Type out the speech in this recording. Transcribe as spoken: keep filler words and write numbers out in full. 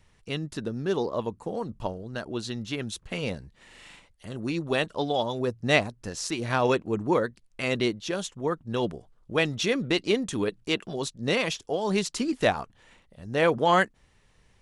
into the middle of a corn pone that was in Jim's pan. And we went along with Nat to see how it would work, and it just worked noble. When Jim bit into it, it almost gnashed all his teeth out, and there warn't